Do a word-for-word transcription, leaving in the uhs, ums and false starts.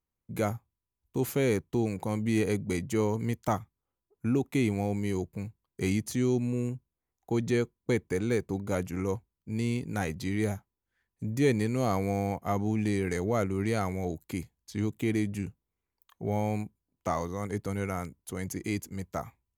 ga tó fẹ́ẹ̀ tó nǹkan bí ẹgbẹ̀jọ mítà lókè ìwọ̀n omi òkun, èyí tí ó mú kó jẹ́ pẹ̀tẹ́lẹ̀ tó ga jùlọ ní Nàìjíríà. Díẹ̀ nínú àwọn abúlé rẹ̀ wà lórí àwọn òkè tí ó kéré jù one thousand eight hundred twenty-eight mítà.